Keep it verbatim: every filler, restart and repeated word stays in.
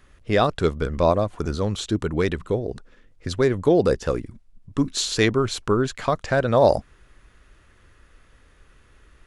He ought to have been bought off with his own stupid weight of gold. His weight of gold, I tell you. Boots, saber, spurs, cocked hat, and all.